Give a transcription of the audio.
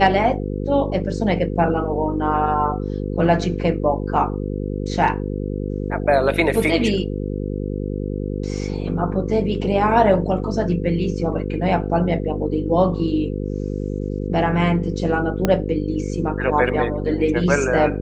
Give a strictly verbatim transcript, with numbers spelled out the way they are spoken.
dialetto e persone che parlano con, uh, con la cicca in bocca. Cioè, vabbè, alla fine potevi, sì, ma potevi creare un qualcosa di bellissimo, perché noi a Palmi abbiamo dei luoghi veramente, cioè la natura è bellissima, qua abbiamo delle viste. Quelle...